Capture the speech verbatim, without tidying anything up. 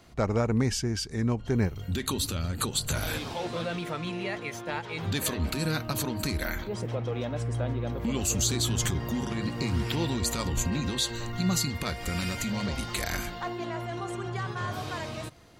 tardar meses en obtener. De costa a costa. Toda mi familia está en... De frontera a frontera. Las ecuatorianas que están llegando... Los sucesos que ocurren en todo Estados Unidos y más impactan a Latinoamérica.